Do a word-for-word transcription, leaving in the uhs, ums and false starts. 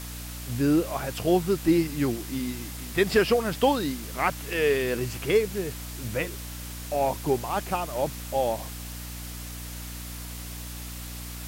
ved at have truffet det jo i, i den situation, han stod i, ret øh, risikable valg, og gå meget klart op og